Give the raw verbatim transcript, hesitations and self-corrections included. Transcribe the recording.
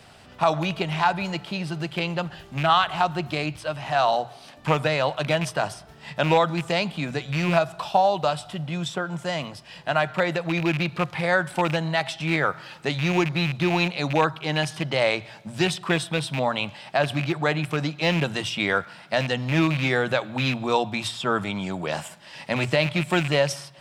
How we can, having the keys of the kingdom, not have the gates of hell prevail against us. And Lord, we thank you that you have called us to do certain things. And I pray that we would be prepared for the next year, that you would be doing a work in us today, this Christmas morning, as we get ready for the end of this year and the new year that we will be serving you with. And we thank you for this.